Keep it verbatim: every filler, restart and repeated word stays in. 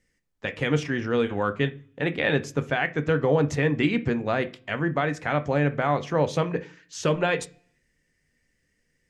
That chemistry is really working. And again, it's the fact that they're going ten deep and like everybody's kind of playing a balanced role. Some some nights